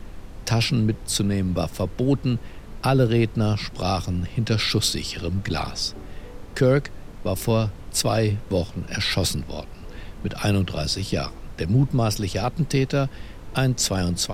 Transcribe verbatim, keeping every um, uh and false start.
Taschen mitzunehmen war verboten, alle Redner sprachen hinter schusssicherem Glas. Kirk war vor zwei Wochen erschossen worden, mit einunddreißig Jahren. Der mutmaßliche Attentäter, ein zweiundzwanzigjähriger